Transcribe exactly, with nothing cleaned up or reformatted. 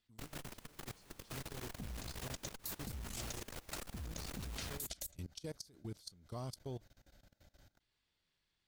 Injects it with some gospel,